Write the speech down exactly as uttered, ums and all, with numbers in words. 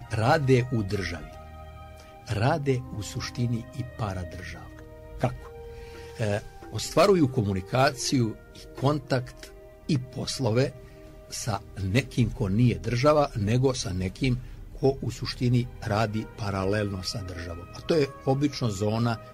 rade u državi. Rade u suštini i paradržavno. Kako? E, ostvaruju komunikaciju i kontakt i poslove sa nekim ko nije država, nego sa nekim ko u suštini radi paralelno sa državom. A to je obično zona